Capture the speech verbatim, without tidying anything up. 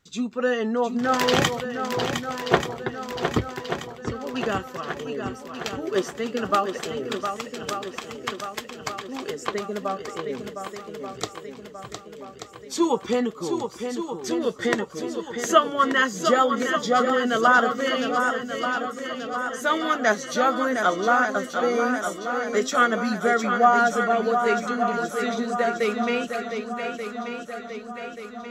Jupiter and North Node. No, no, no, no. So what we got for our we got who is thinking about this? Thinking about thinking about thinking about who is thinking about this? Thinking about thinking about thinking about Two of Pentacles. Two of Pentacles. Two of Pentacles. Someone that's juggling, juggling a lot of things. Someone that's juggling a lot of things. They're trying to be very wise about what they do, the decisions that they make.